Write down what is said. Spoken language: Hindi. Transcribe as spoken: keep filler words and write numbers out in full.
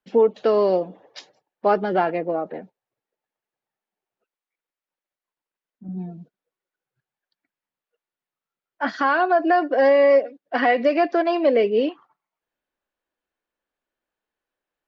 फूड तो बहुत मजा आ गया गोवा पे। हम्म। हाँ मतलब अ, हर जगह तो नहीं मिलेगी।